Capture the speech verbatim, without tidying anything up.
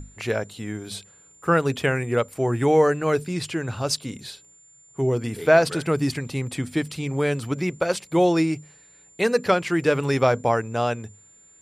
Jack Hughes, currently tearing it up for your Northeastern Huskies, who are the Big fastest number. Northeastern team to fifteen wins with the best goalie in the country, Devin Levi, bar none.